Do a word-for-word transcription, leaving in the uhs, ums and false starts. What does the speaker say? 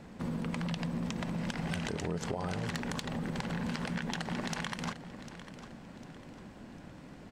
that they're worthwhile.